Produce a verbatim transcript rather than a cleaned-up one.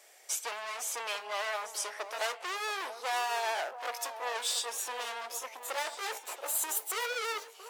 стильная семейная психотерапия. Я практикующий семейный психотерапевт системный.